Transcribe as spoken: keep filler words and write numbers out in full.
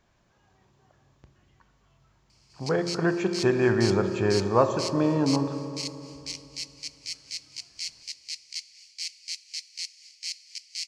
Выключить телевизор через двадцать минут.